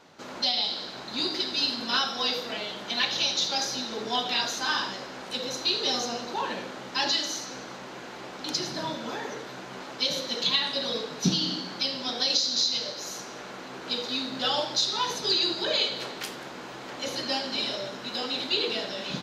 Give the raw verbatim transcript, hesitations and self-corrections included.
that you can be my boyfriend and I can't trust you to walk outside if it's females on the corner. I just, it just don't work. It's the capital T in relationships. If you don't trust who you with, it's a done deal. You don't need to be together.